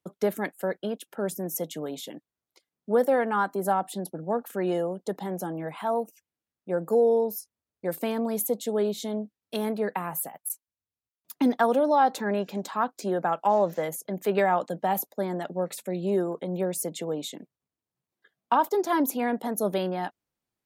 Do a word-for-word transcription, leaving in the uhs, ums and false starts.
look different for each person's situation. Whether or not these options would work for you depends on your health, your goals, your family situation, and your assets. An elder law attorney can talk to you about all of this and figure out the best plan that works for you and your situation. Oftentimes here in Pennsylvania,